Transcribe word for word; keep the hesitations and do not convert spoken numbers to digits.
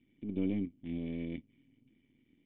גדולים.